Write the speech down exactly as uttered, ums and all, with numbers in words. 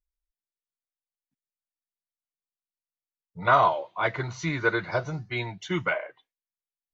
Now I can see that it hasn't been too bad.